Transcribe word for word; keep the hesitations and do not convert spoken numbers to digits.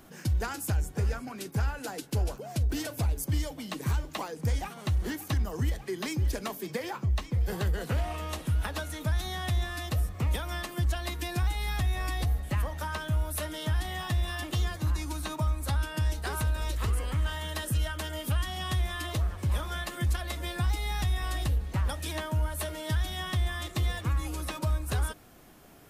Dancers, they are money tall like power. Beer vibes, beer weed, alcohol, they are. If you no rate the link, you're nothing there. I just see vibes, young and rich, I live the life. Fuck all who say me high, me a do the goose bounce alright, alright. I ain't see a make me fly, young and rich, I live the life. No care who say me high, me a do the goose bounce alright.